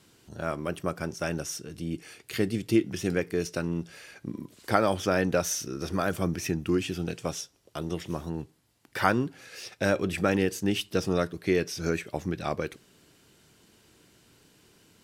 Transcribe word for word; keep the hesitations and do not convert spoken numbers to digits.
Ja, manchmal kann es sein, dass die Kreativität ein bisschen weg ist. Dann kann auch sein, dass, dass man einfach ein bisschen durch ist und etwas anderes machen kann. Äh, und ich meine jetzt nicht, dass man sagt, okay, jetzt höre ich auf mit Arbeit.